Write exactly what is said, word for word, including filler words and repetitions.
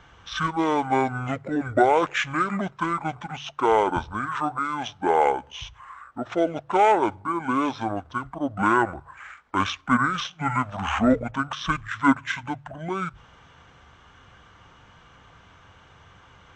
se no, no, no combate nem lutei contra os caras, nem joguei os dados. Eu falo, cara, beleza, não tem problema. A experiência do livro-jogo tem que ser divertida pro leitor.